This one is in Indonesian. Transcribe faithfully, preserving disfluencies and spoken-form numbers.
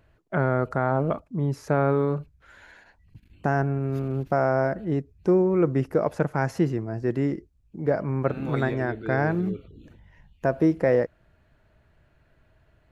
Eh, kalau misal tanpa itu lebih ke observasi sih Mas. Jadi nggak memper- Hmm, oh iya iya bener menanyakan, bener bener. tapi kayak